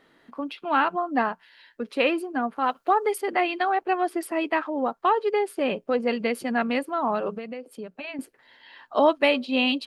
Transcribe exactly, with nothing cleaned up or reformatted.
Continuava a andar. O Chase não, falava, pode descer daí, não é para você sair da rua, pode descer. Pois ele descia na mesma hora, obedecia. Pensa, obediente